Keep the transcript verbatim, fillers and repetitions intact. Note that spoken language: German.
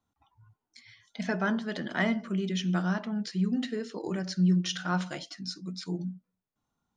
Der Verband wird in allen politischen Beratungen zur Jugendhilfe oder zum Jugendstrafrecht hinzugezogen.